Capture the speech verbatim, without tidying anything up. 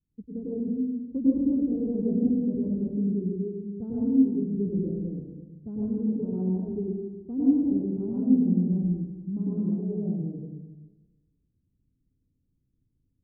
اس طرح خود کو بدل کرنے کے لیے تعلیم کی ضرورت ہے. تعلیم کے آلات سے فن کا عالم بننا بھی مانا گیا ہے.